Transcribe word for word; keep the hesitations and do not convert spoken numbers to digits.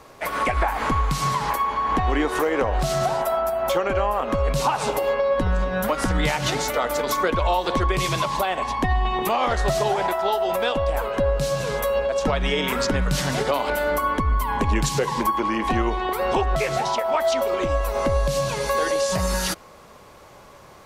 Get back. What are you afraid of? Turn it on. Impossible. Once the reaction starts, it'll spread to all the turbinium in the planet. Mars will go into global meltdown. That's why the aliens never turned it on. And you expect me to believe you? Who gives a shit what you believe? thirty seconds.